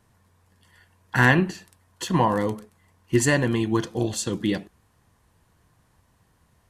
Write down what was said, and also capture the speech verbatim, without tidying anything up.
And, tomorrow, his enemy would also be up.